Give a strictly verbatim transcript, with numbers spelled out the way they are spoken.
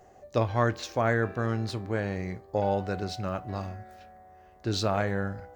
The heart's fire burns away all that is not love, desire,